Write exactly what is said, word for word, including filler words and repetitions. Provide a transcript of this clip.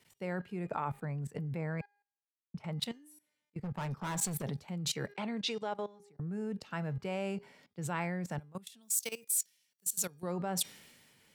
therapeutic offerings in varying intentions. You can find classes that attend to your energy levels, your mood, time of day, desires, and emotional states. This is a robust